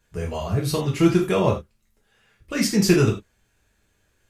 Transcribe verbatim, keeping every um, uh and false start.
their lives on the truth of God. Please consider the